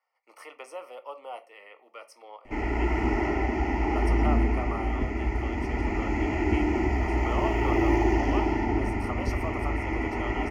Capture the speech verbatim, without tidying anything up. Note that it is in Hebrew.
נתחיל בזה ועוד מעט הוא בעצמו המלצותיו וכמה עוד דברים שיש לנו להגיד. אנחנו מאוד מאוד אהוב, אז חמש שפות אחת זה כתוב של העונה,